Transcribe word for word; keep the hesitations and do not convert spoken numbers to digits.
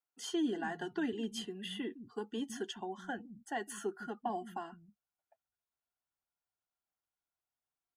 期以来的对立情绪和彼此仇恨在此刻爆发。